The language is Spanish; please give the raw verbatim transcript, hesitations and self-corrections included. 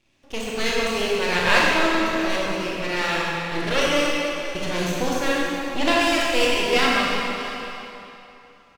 que se puede conseguir para iPhone, se puede conseguir para Android y que nos disposan. Y una vez que llama